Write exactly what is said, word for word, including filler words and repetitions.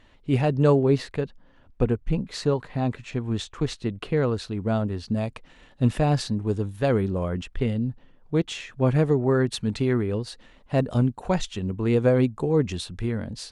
He had no waistcoat, but a pink silk handkerchief was twisted carelessly round his neck and fastened with a very large pin, which, whatever were its materials, had unquestionably a very gorgeous appearance.